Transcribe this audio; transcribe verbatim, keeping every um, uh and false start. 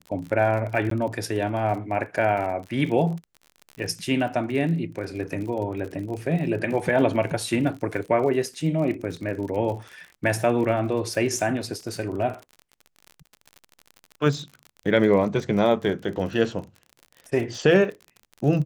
comprar. Hay uno que se llama marca Vivo, es china también, y pues le tengo, le tengo fe, le tengo fe a las marcas chinas, porque el Huawei es chino y pues me duró, me ha estado durando seis años este celular. Pues, mira, amigo, antes que nada te, te confieso, Sí, sé un